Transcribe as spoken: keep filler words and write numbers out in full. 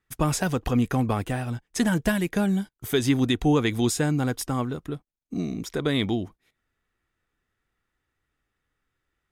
Vous pensez à votre premier compte bancaire, là. Tu sais, dans le temps à l'école, là, vous faisiez vos dépôts avec vos scènes dans la petite enveloppe, là. Hum, c'était bien beau.